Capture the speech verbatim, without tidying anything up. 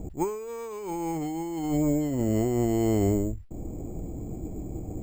Whoa.